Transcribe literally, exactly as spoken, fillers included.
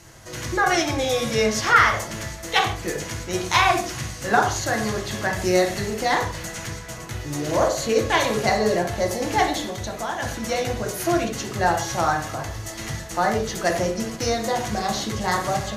Na még négy és három, kettő, még egy. Lassan nyújtsuk a térdünket. Jó, sétáljunk előre a kezünkkel, és most csak arra figyeljünk, hogy szorítsuk le a sarkat. Hajtsuk az egyik térdet, másik lábbal csak